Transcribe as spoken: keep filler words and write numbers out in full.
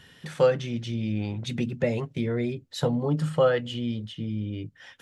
fã de, de, de Big Bang Theory, sou muito fã de, de